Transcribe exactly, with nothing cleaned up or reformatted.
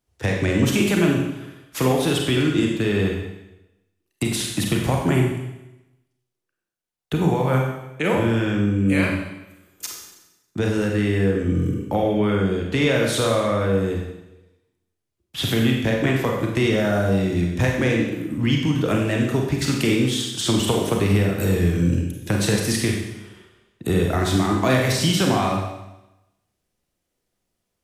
Pac-Man. Måske kan man få lov til at spille et, øh, et, et spil Pac-Man. Det kunne godt være. Jo, øhm, ja. Hvad hedder det? Og øh, det er altså øh, selvfølgelig Pac-Man-folkene. Det er øh, Pac-Man Rebooted og Namco Pixel Games, som står for det her øh, fantastiske øh, arrangement. Og jeg kan sige så meget.